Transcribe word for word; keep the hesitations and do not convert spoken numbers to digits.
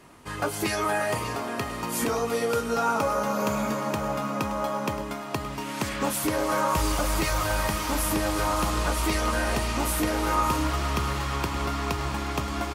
I feel rain, fill me with love. I feel wrong, I feel rain, I feel wrong, I feel rain, I feel wrong.